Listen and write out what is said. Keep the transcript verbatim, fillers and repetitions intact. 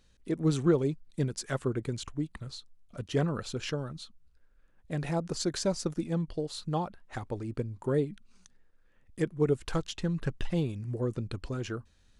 It was really, in its effort against weakness, a generous assurance. And had the success of the impulse not happily been great, it would have touched him to pain more than to pleasure.